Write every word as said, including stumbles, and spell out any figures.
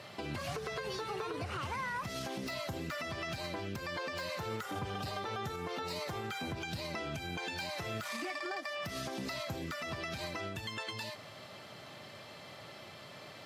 可以看看你的牌了哦。Get lost。